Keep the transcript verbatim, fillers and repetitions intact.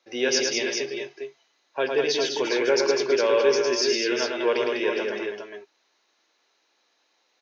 Al día siguiente, Halder y sus colegas conspiradores decidieron actuar inmediatamente.